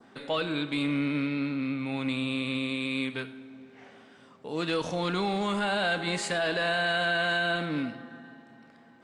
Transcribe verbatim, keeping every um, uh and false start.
قلب منيب ادخلوها بسلام